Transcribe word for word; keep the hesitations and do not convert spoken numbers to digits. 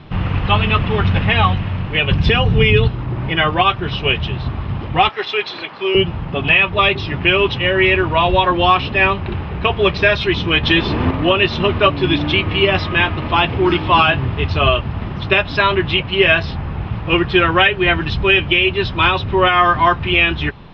Coming up towards the helm, we have a tilt wheel and our rocker switches. Rocker switches include the nav lights, your bilge, aerator, raw water washdown, a couple accessory switches. One is hooked up to this G P S map, the five forty-five. It's a step sounder G P S. Over to the right, we have a display of gauges, miles per hour, R P Ms, your